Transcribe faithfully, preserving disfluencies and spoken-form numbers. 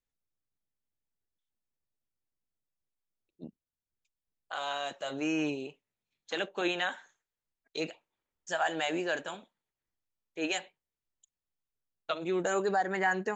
आ, तभी। चलो कोई ना। एक सवाल मैं भी करता हूँ। ठीक है। कंप्यूटरों के बारे में जानते हो?